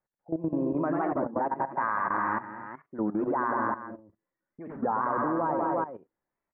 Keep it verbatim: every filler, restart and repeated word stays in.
พรุ่งนี้มันไม่หมดราชการนะรู้หรือยังหยุดยาวด้วย